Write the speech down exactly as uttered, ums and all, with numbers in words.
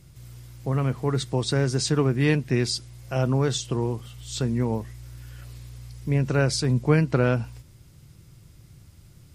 Una mejor esposa es de ser obedientes a nuestro Señor. Mientras se encuentra